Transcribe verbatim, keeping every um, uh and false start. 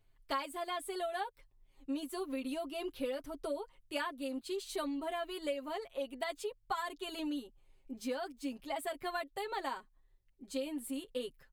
काय झालं असेल ओळख? मी जो व्हिडिओ गेम खेळत होतो त्या गेमची शंभरावी लेव्हल एकदाची पार केली मी. जग जिंकल्यासारखं वाटतंय मला. जेन झी एक